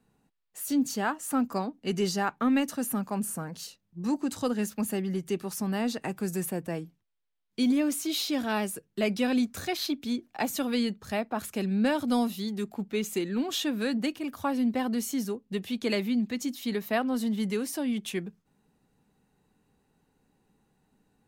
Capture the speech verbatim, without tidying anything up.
Cynthia, cinq ans, est déjà un mètre cinquante-cinq. Beaucoup trop de responsabilités pour son âge à cause de sa taille. Il y a aussi Shiraz, la girlie très chippie, à surveiller de près parce qu'elle meurt d'envie de couper ses longs cheveux dès qu'elle croise une paire de ciseaux depuis qu'elle a vu une petite fille le faire dans une vidéo sur YouTube.